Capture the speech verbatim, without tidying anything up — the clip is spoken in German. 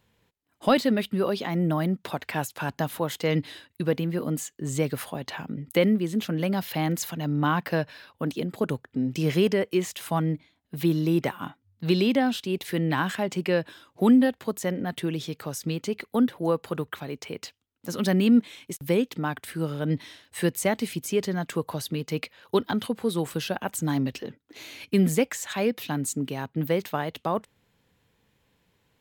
Heute möchten wir euch einen neuen Podcast-Partner vorstellen, über den wir uns sehr gefreut haben. Denn wir sind schon länger Fans von der Marke und ihren Produkten. Die Rede ist von Weleda. Weleda steht für nachhaltige, hundert Prozent natürliche Kosmetik und hohe Produktqualität. Das Unternehmen ist Weltmarktführerin für zertifizierte Naturkosmetik und anthroposophische Arzneimittel. In sechs Heilpflanzengärten weltweit baut